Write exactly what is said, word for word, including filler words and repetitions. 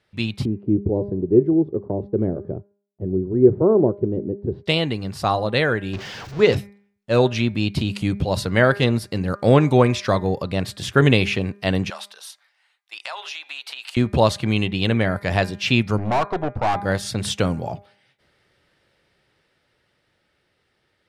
B T Q plus individuals across America, and we reaffirm our commitment to standing in solidarity with L G B T Q plus Americans in their ongoing struggle against discrimination and injustice. The L G B T Q plus community in America has achieved remarkable progress since Stonewall.